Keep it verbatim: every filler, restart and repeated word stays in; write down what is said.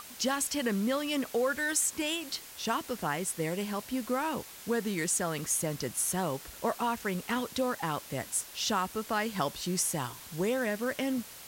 Just hit a million orders stage? Shopify's there to help you grow. Whether you're selling scented soap or offering outdoor outfits, Shopify helps you sell. Wherever and